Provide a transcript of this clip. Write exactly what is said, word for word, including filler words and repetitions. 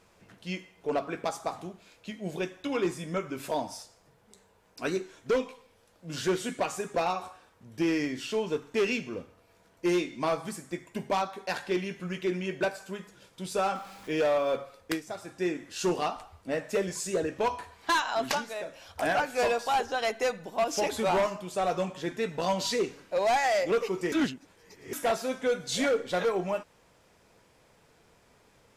qui qu'on appelait Passe-Partout, qui ouvrait tous les immeubles de France. Voyez? Donc, je suis passé par des choses terribles. Et ma vie, c'était Tupac, R. Kelly, Public Enemy, Blackstreet, tout ça. Et, euh, et ça, c'était Shora, hein, T L C à l'époque. Ah, en tant que, en hein, tant que Fox, le pasteur était branché. Foxy Brown, tout ça là. Donc, j'étais branché. Ouais. De l'autre côté. Jusqu'à ce que Dieu, j'avais au moins